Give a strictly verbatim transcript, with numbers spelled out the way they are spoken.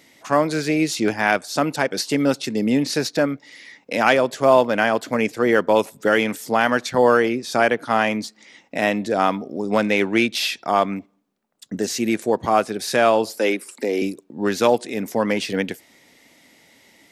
Crohn's disease, you have some type of stimulus to the immune system. I L twelve and I L twenty-three are both very inflammatory cytokines, and um, when they reach um, the C D four positive cells, they they result in formation of interferon.